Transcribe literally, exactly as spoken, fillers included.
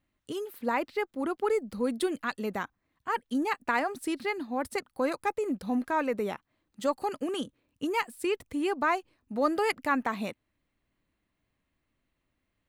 ᱤᱧ ᱯᱷᱞᱟᱭᱤᱴ ᱨᱮ ᱯᱩᱨᱟᱹᱯᱩᱨᱤ ᱫᱷᱳᱨᱡᱳᱧ ᱟᱫ ᱞᱮᱫᱟ ᱟᱨ ᱤᱧᱟᱹᱜ ᱛᱟᱭᱚᱢ ᱥᱤᱴ ᱨᱮᱱ ᱦᱚᱲ ᱥᱮᱫ ᱠᱚᱭᱚᱜ ᱠᱟᱛᱮᱧ ᱫᱷᱚᱢᱠᱟᱣ ᱞᱮᱫᱮᱭᱟ ᱡᱚᱠᱷᱚᱱ ᱩᱱᱤ ᱤᱧᱟᱹᱜ ᱥᱤᱴ ᱛᱷᱤᱭᱟᱹ ᱵᱟᱭ ᱵᱚᱱᱫᱚᱭᱮᱫ ᱠᱟᱱ ᱛᱟᱦᱮᱸᱫ ᱾